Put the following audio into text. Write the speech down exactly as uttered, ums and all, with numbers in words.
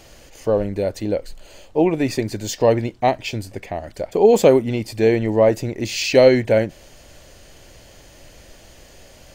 throwing dirty looks. All of these things are describing the actions of the character. So also what you need to do in your writing is show, don't